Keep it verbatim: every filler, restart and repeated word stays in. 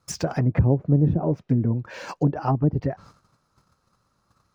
eine kaufmännische Ausbildung und arbeitete